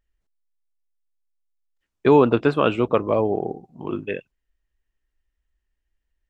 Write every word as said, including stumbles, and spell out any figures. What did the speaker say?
يو انت بتسمع الجوكر بقى و... وال...